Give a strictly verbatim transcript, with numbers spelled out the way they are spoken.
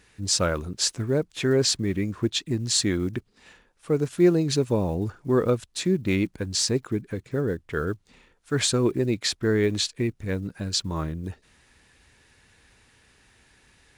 in silence the rapturous meeting which ensued, for the feelings of all were of too deep and sacred a character for so inexperienced a pen as mine.